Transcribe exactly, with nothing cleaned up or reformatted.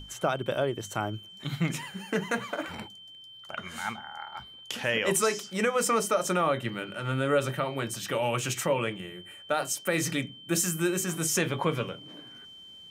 Started a bit early this time. Banana. Chaos. It's like, you know when someone starts an argument and then they realise I can't win, so just go, oh, I was just trolling you. That's basically, this is the, this is the Civ equivalent.